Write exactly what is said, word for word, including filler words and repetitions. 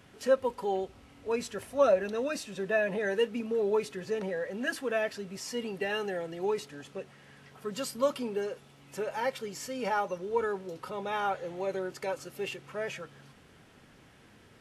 typical oyster float, and the oysters are down here. There'd be more oysters in here, and this would actually be sitting down there on the oysters. But for just looking to to actually see how the water will come out and whether it's got sufficient pressure,